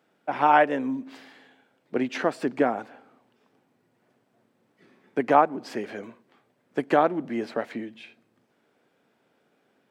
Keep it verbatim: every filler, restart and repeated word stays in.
to hide, and but he trusted God. That God would save him. That God would be his refuge.